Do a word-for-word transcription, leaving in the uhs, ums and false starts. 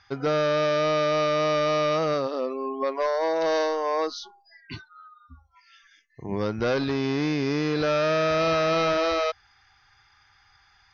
البلاس ودليلا